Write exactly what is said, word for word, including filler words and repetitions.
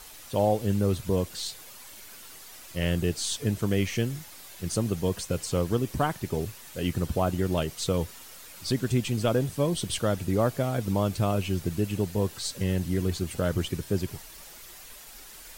It's all in those books. And it's information in some of the books that's uh, really practical that you can apply to your life. So secret teachings dot info, subscribe to the archive, the montages, the digital books, and yearly subscribers get a physical.